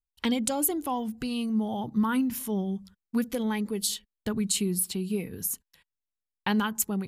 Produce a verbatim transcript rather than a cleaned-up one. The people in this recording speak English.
And it does involve being more mindful with the language that we choose to use. And that's when we